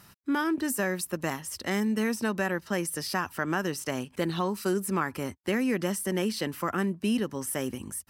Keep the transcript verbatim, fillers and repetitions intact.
Mom deserves the best, and there's no better place to shop for Mother's Day than Whole Foods Market. They're your destination for unbeatable savings,